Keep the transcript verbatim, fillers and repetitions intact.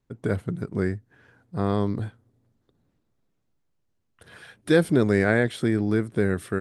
Definitely. Um, Definitely. I actually lived there for